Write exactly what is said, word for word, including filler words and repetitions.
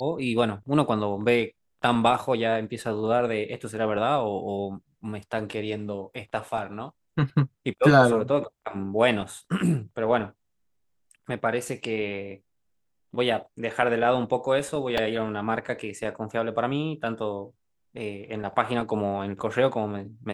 Y bueno, uno cuando ve tan bajo ya empieza a dudar de esto será verdad o, o me están queriendo estafar, ¿no? Y productos sobre Claro. todo que están buenos. Pero bueno, me parece que voy a dejar de lado un poco eso, voy a ir a una marca que sea confiable para mí, tanto eh, en la página como en el correo, como me, me